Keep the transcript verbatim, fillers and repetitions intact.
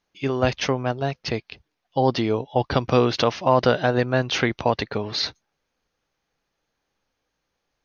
electromagnetic, audio, or composed of other elementary particles.